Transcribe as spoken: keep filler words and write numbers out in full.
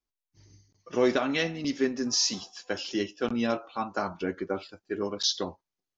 Roedd angen i ni fynd yn syth, felly aethon ni â'r plant adref gyda'r llythyr o'r ysgol.